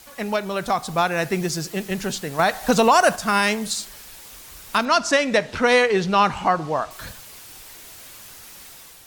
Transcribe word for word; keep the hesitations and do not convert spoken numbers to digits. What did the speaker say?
and what Miller talks about, and I think this is in- interesting, right? Because a lot of times, I'm not saying that prayer is not hard work.